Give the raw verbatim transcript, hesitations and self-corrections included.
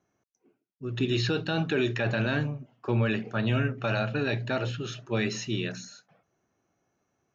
Utilizó tanto el catalán como el español para redactar sus poesías.